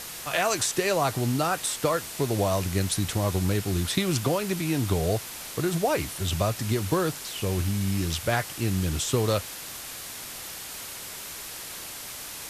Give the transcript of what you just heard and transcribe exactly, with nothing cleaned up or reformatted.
Uh, Alex Stalock will not start for the Wild against the Toronto Maple Leafs. He was going to be in goal, but his wife is about to give birth, so he is back in Minnesota.